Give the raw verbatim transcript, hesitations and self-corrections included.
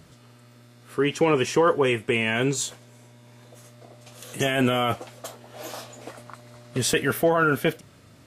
for each one of the shortwave bands, and uh, you set your four hundred fifty